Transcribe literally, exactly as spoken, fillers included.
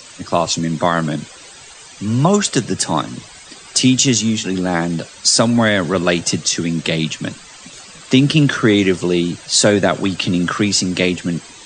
the classroom environment. Most of the time, teachers usually land somewhere related to engagement. Thinking creatively so that we can increase engagement